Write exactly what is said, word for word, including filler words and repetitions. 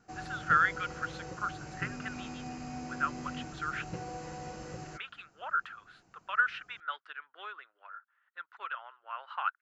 This is very good for sick persons and can be eaten without much exertion. In making water toast, the butter should be melted in boiling water and put on while hot.